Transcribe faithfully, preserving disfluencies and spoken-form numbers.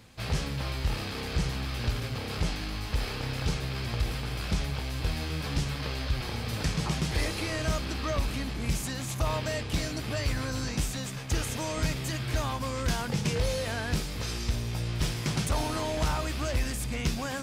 Fall back in the pain releases just for it to come around again. I don't know why we play this game when